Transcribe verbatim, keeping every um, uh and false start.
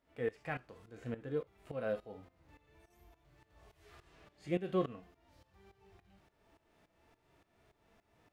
que descarto del cementerio fuera de juego. Siguiente turno.